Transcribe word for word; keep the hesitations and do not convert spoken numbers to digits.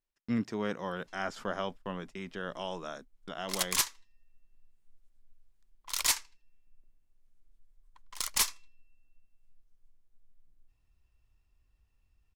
into it or ask for help from a teacher, all that. That way.